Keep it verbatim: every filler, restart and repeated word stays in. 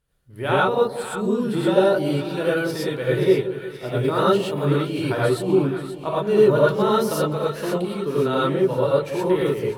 व्यापक स्कूल जिला एकीकरण से पहले अधिकांश अमेरिकी हाई स्कूल अपने वर्तमान समकक्षों की तुलना में बहुत छोटे थे।